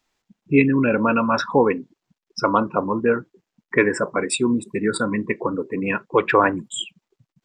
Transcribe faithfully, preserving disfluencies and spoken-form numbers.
Tiene una hermana más joven, Samantha Mulder, que desapareció misteriosamente cuando tenía ocho años.